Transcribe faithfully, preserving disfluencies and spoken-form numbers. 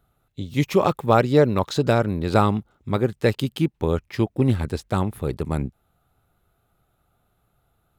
یہِ چھُ اکھ واریاہ نۄقصہٕ دار نظام مگر تحقیقی پٲٹھۍ چھُ کُنہِ حدس تام فٲیدٕ منٛد۔